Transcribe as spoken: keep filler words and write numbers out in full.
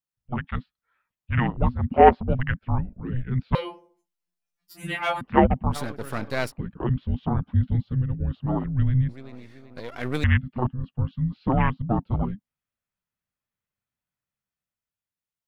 because, you know, it was impossible to get through, right? And so, I would tell the person at the front desk, like, I'm so sorry, please don't send me a voicemail, I really need, really need, really need, I really need to talk to this person. The seller is about to, like,